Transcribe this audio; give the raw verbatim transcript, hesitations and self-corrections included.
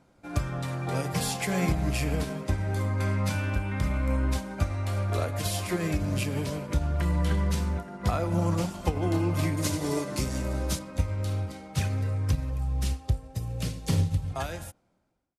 Like a stranger, like a stranger, I wanna hold you again. I